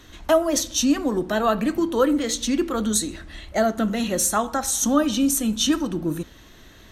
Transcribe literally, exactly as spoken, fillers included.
É um estímulo para o agricultor investir e produzir. Ela também ressalta ações de incentivo do governo.